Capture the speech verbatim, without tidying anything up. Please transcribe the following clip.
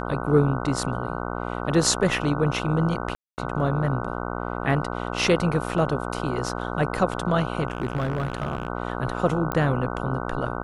I groaned dismally, and especially when she manipulated my member, and, shedding a flood of tears, I covered my head with my right arm and huddled down upon the pillow.